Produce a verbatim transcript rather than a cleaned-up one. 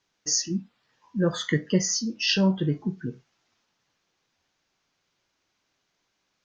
suit lorsque Cassie chante les couplets.